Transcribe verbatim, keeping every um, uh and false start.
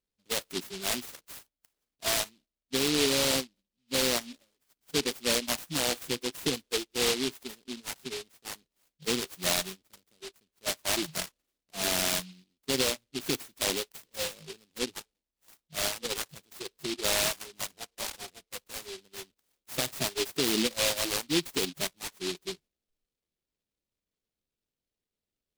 jättefinanser. Um, det är Södertälje snart ett exempel på just en innovation från hyresvärden som kan representera alla. Både på sextiotalet inom hyresvärden. Det har kanske sett tidigare hur man hoppar och hoppat över med en satsande stil eller en utstil.